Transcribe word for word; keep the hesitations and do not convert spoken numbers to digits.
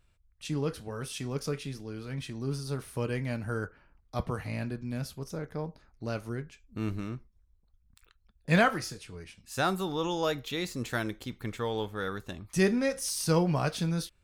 She looks worse. She looks like she's losing. She loses her footing and her upper-handedness. What's that called? Leverage. Mm-hmm. In every situation. Sounds a little like Jason trying to keep control over everything. Didn't it so much in this